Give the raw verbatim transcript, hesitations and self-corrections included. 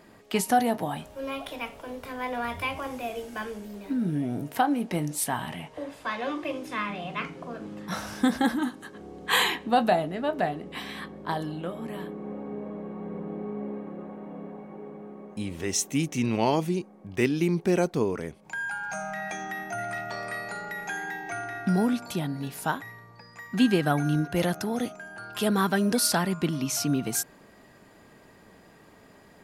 Che storia vuoi? Una che raccontavano a te quando eri bambina. Mm, fammi pensare. Uffa, non pensare, racconta. Va bene, va bene. Allora... I vestiti nuovi dell'imperatore. Molti anni fa viveva un imperatore che amava indossare bellissimi vestiti.